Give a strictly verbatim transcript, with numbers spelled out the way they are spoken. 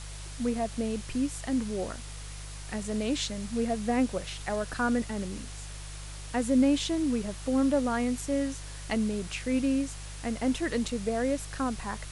we have made peace and war. As a nation, we have vanquished our common enemies. As a nation, we have formed alliances and made treaties and entered into various compacts